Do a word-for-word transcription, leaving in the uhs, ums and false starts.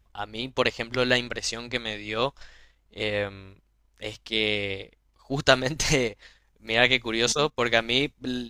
A mí, por ejemplo, la impresión que me dio em, es que justamente, mira qué curioso, porque a mí l-